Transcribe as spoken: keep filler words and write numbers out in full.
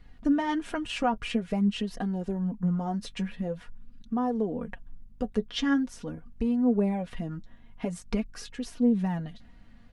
The man from Shropshire ventures another remonstrative, "My lord," but the Chancellor, being aware of him, has dexterously vanished.